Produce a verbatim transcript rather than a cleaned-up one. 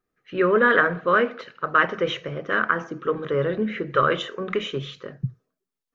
Viola Landvoigt arbeitete später als Diplom-Lehrerin für Deutsch und Geschichte.